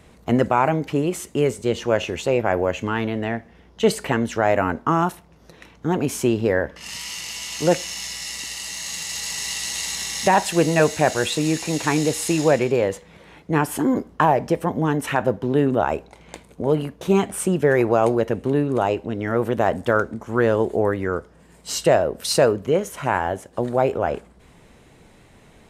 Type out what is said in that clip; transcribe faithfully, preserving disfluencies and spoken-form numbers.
And the bottom piece is dishwasher safe. I wash mine in there. Just comes right on off. And let me see here. Look, that's with no pepper, so you can kind of see what it is. Now, some uh, different ones have a blue light. Well, you can't see very well with a blue light when you're over that dark grill or your stove. So this has a white light.